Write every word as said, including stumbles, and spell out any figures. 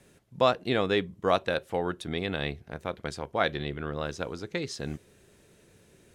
But, you know, they brought that forward to me, and I, I thought to myself, well, I didn't even realize that was the case. And